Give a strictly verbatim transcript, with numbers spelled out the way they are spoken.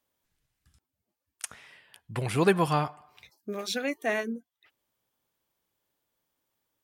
Bonjour Déborah. Bonjour Ethan.